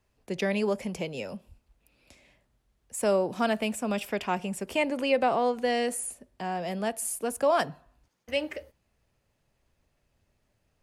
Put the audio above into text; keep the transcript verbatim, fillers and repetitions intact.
the journey will continue. So Hannah, thanks so much for talking so candidly about all of this. Um, and let's let's go on. I think